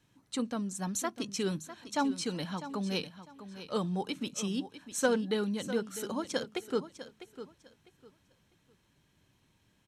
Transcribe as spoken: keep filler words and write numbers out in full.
Trung tâm giám sát thị trường trong trường đại học công nghệ. Ở mỗi vị trí, Sơn đều nhận được sự hỗ trợ tích cực.